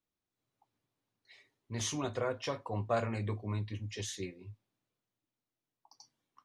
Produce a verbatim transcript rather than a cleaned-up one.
Nessuna traccia compare nei documenti successivi.